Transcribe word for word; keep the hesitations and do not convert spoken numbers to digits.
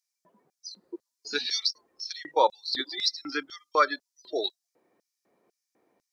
The first three bubbles you twist in the bird-bodied fold.